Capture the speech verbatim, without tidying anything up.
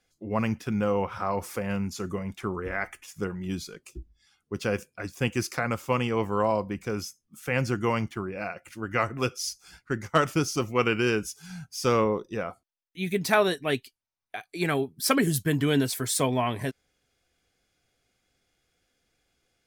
wanting to know how fans are going to react to their music, which I I think is kind of funny overall, because fans are going to react regardless, regardless of what it is. So, yeah. You can tell that, like, you know, somebody who's been doing this for so long has